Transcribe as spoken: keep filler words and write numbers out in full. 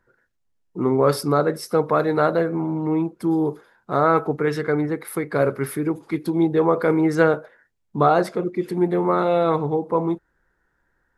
Não gosto nada de estampar e nada muito. Ah, comprei essa camisa que foi cara. Eu prefiro que tu me dê uma camisa básica do que tu me dê uma roupa muito.